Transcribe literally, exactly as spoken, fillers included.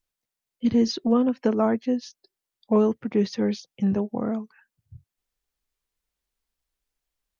It is one of the largest oil producers in the world.